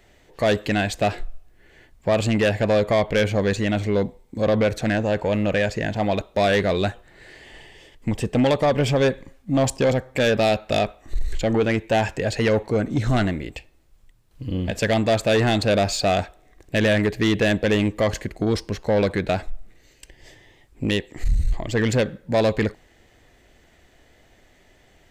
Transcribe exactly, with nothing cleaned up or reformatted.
kaikki näistä, varsinkin ehkä toi Kaprizov, siinä olisi ollut Robertsonia tai Connoria siihen samalle paikalle. Mutta sitten mulla Kaprizov nosti osakkeita, että se on kuitenkin tähti ja se joukko on ihan mid. Mm. Että se kantaa sitä ihan selässään neljäkymmentäviisi pelin kaksikymmentäkuusi plus kolmekymmentä. Niin on se kyllä se valopilkku.